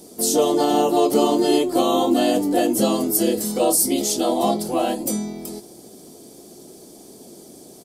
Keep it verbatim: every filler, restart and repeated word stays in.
Trzona w ogony komet pędzących w kosmiczną otchłań.